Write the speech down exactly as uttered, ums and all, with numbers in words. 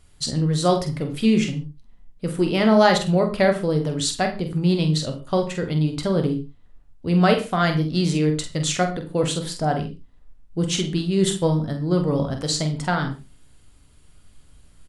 and result in confusion, if we analyzed more carefully the respective meanings of culture and utility, we might find it easier to construct a course of study, which should be useful and liberal at the same time.